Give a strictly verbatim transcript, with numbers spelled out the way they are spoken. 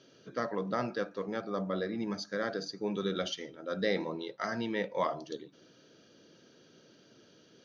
spettacolo Dante è attorniato da ballerini mascherati a secondo della scena, da demoni, anime o angeli.